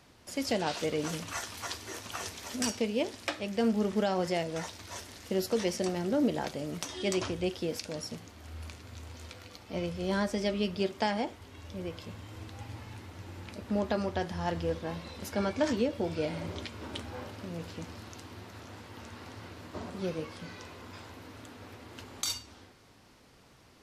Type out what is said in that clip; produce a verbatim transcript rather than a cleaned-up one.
से चलाते रहिए, और फिर ये एकदम भुरभुरा हो जाएगा। फिर उसको बेसन में हम लोग मिला देंगे। ये देखिए देखिए इसको ऐसे, ये देखिए यहाँ से जब ये गिरता है, ये देखिए एक मोटा मोटा धार गिर रहा है, इसका मतलब ये हो गया है। देखिए ये देखिए